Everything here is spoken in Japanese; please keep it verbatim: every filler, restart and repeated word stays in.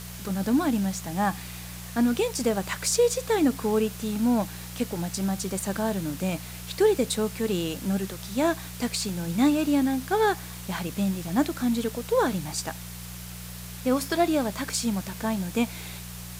ことなどもありましたが、あの現地ではタクシー自体のクオリティも結構まちまちで差があるので、一人で長距離乗るときやタクシーのいないエリアなんかはやはり便利だなと感じることはありました。でオーストラリアはタクシーも高いので、